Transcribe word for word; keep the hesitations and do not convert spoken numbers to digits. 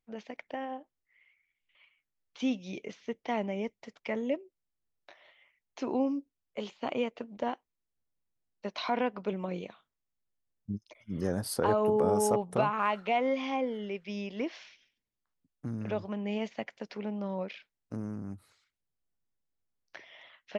ده ساكتة. تيجي الست عنايات تتكلم، تقوم الساقية تبدأ تتحرك بالمية، يعني الساقية بتبقى او ثابتة. بعجلها اللي بيلف، مم. رغم ان هي ساكتة طول النهار. مم.